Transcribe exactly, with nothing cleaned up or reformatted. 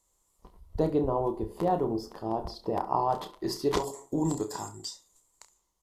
Der genaue Gefährdungsgrad der Art ist jedoch unbekannt.